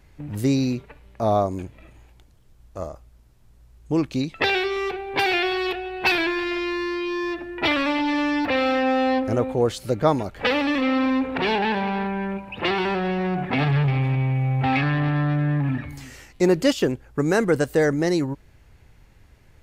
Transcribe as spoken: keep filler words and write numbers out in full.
the um, uh, mulki and of course the gamak. In addition, remember that there are many